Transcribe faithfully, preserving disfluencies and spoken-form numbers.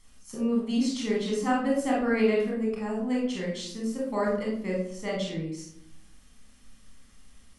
Some of these churches have been separated from the Catholic Church since the fourth and fifth centuries.